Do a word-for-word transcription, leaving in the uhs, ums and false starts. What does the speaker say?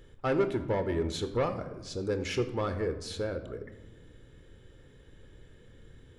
I looked at Bobby in surprise, and then shook my head sadly.